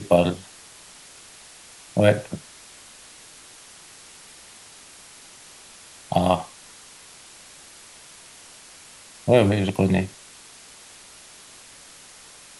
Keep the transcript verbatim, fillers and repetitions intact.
pâle. Ouais. Ah, ouais, ouais, je connais.